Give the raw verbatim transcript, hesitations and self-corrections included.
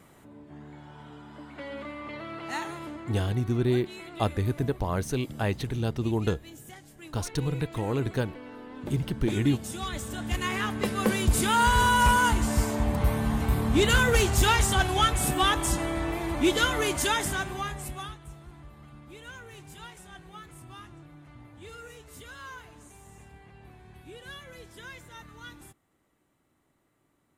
ഞാൻ ഇതുവരെ അദ്ദേഹത്തിന്റെ പാഴ്സൽ അയച്ചിട്ടില്ലാത്തതുകൊണ്ട് കസ്റ്റമറിന്റെ കോൾ എടുക്കാൻ എനിക്ക് പേടിയും.